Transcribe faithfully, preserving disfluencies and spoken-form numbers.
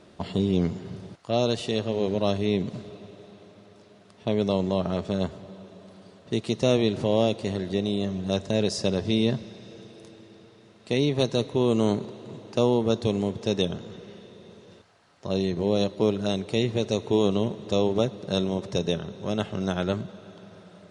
الرحيم. قال الشيخ أبو إبراهيم حفظه الله وعافاه في كتاب الفواكه الجنية من آثار السلفية: كيف تكون توبة المبتدع؟ طيب، هو يقول الآن كيف تكون توبة المبتدع، ونحن نعلم